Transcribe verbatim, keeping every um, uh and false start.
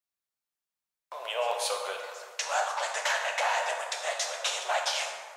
You don't look so good. Do I look like the kind of guy that would do that to a kid like you?